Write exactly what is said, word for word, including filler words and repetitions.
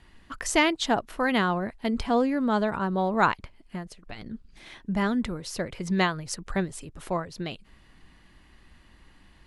I'll stand up for an hour and tell your mother I'm all right, answered Ben, bound to assert his manly supremacy before his mate.